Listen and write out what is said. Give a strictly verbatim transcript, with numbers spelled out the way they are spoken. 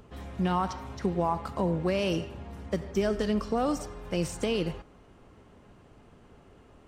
not to walk away. The deal didn't close, they stayed.